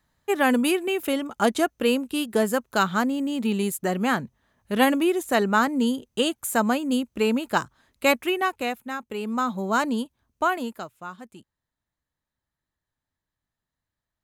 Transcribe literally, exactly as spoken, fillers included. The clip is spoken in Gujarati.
રણબીરની ફિલ્મ અજબ પ્રેમ કી ગઝબ કહાનીની રિલીઝ દરમિયાન રણબીર સલમાનની એક સમયની પ્રેમિકા કેટરીના કૈફના પ્રેમમાં હોવાની પણ એક અફવા હતી.